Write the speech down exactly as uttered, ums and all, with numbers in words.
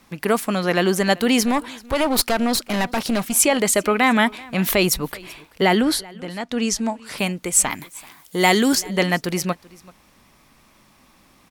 Micrófonos de la Luz del Naturismo, puede buscarnos en la página oficial de este programa en Facebook, La Luz del Naturismo Gente Sana. La Luz del Naturismo.